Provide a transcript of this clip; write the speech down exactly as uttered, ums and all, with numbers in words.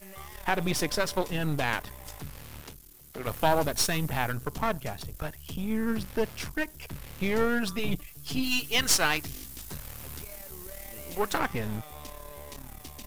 how to be successful in that. We're going to follow that same pattern for podcasting. But here's the trick. Here's the key insight. We're talking